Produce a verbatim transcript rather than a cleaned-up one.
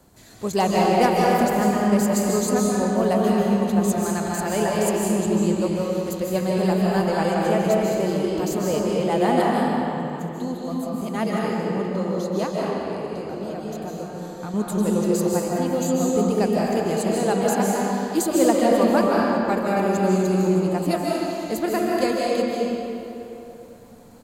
Pues la realidad es tan desastrosa como la que vivimos la semana pasada y la que seguimos viviendo, especialmente en la zona de Valencia, después del paso de, de la Dana, multitud con centenares de muertos ya, todavía buscando a muchos de los desaparecidos, una auténtica tragedia sobre la mesa y sobre la que informar por parte de los medios de comunicación. Es verdad que hay que